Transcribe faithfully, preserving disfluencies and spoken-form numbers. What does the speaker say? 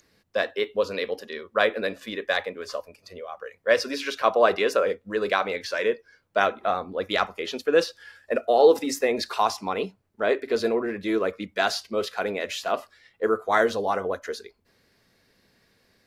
that it wasn't able to do, right? And then feed it back into itself and continue operating, right? So these are just a couple ideas that like really got me excited about um, like the applications for this. And all of these things cost money, right? Because in order to do like the best, most cutting edge stuff, it requires a lot of electricity.